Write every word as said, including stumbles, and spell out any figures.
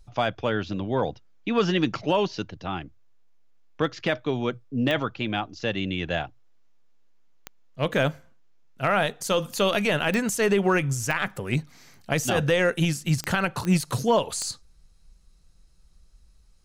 five players in the world. He wasn't even close at the time. Brooks Koepka would never came out and said any of that. Okay. All right. So so again, I didn't say they were exactly. I said no. they're he's he's kind of he's close.